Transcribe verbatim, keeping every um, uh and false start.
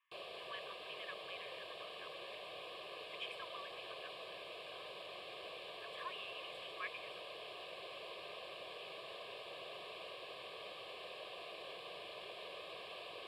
When I'll clean it up later and then I'll tell you. And she's so willingly hooked up with it. So I'm telling you, you need to just market yourself.